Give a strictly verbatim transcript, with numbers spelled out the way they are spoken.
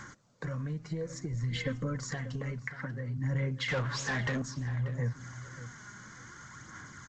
Prometheus is the shepherd satellite for the inner edge of Saturn's Nat F.